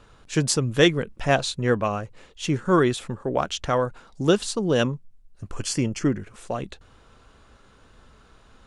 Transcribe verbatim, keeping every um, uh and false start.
Should some vagrant pass nearby, she hurries from her watchtower, lifts a limb, and puts the intruder to flight.